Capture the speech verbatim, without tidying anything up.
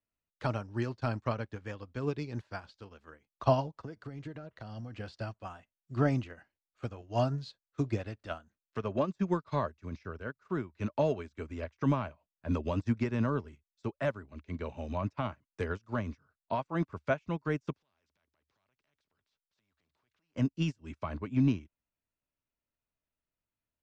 Count on real-time product availability and fast delivery. Call, click Grainger dot com, or just stop by. Grainger, for the ones who get it done. For the ones who work hard to ensure their crew can always go the extra mile, and the ones who get in early so everyone can go home on time. There's Grainger, offering professional-grade supplies backed by product experts so you can quickly and easily find what you need.